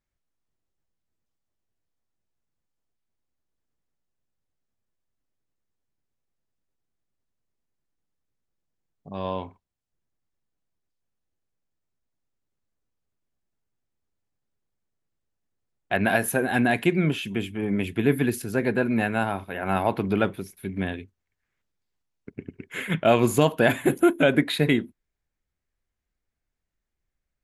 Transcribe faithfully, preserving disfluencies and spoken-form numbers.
اه. انا أس... انا اكيد مش مش ب... مش بليفل السذاجه ده، لان انا يعني هحط الدولاب في في دماغي. اه بالظبط يعني. اديك شايف.